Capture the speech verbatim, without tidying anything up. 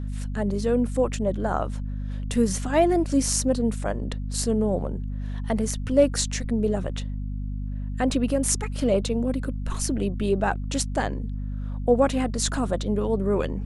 and his own fortunate love, to his violently smitten friend, Sir Norman, and his plague-stricken beloved. And he began speculating what he could possibly be about just then, or what he had discovered in the old ruin.